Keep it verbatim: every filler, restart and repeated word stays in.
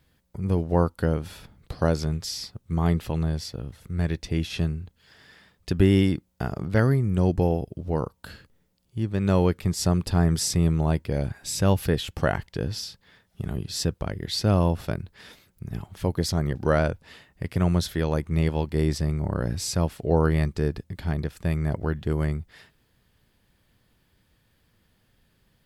the work of presence, mindfulness, of meditation, to be a very noble work, even though it can sometimes seem like a selfish practice. You know, you sit by yourself and, you know, focus on your breath. It can almost feel like navel gazing or a self-oriented kind of thing that we're doing.